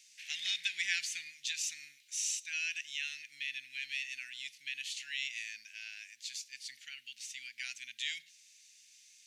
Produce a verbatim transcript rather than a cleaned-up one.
I love that we have some just some stud young men and women in our youth ministry, and uh, it's just it's incredible to see what God's going to do.